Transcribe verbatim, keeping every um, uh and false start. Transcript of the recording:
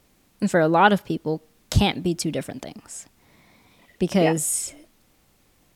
and for a lot of people, can't be two different things. Because